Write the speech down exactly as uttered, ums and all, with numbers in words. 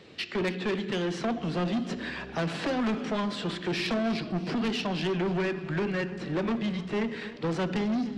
Que l'actualité récente nous invite à faire le point sur ce que change ou pourrait changer le web, le net, la mobilité dans un pays